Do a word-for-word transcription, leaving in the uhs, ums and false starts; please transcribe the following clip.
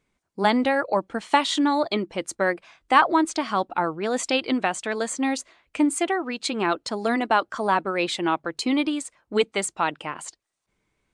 lender, or professional in Pittsburgh that wants to help our real estate investor listeners, consider reaching out to learn about collaboration opportunities with this podcast.